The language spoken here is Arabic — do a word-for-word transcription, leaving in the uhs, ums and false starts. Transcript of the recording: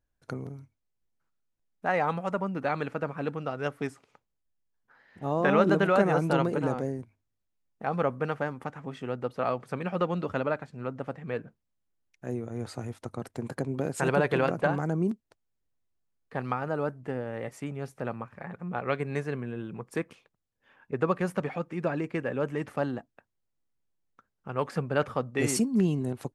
كان- لا يا عم، حوده بندق ده، يا عم اللي فتح محل بندق عندنا في فيصل. ده اه، الواد ده اللي ابوه كان دلوقتي يا اسطى عنده مقلة ربنا. باين. يا عم ربنا فاهم، فتح في وش الواد ده بصراحه، ومسمينه حوده بندق، خلي بالك عشان الواد ده فاتح ماله. ايوه ايوه صحيح، افتكرت. انت كان بقى خلي ساعتها بالك بتقول بقى الواد كان ده، معانا مين؟ كان معانا الواد ياسين يا اسطى، لما لما الراجل نزل من الموتوسيكل، يا دوبك يا اسطى بيحط ايده عليه كده، الواد لقيته فلق. انا اقسم بالله اتخضيت. ياسين مين؟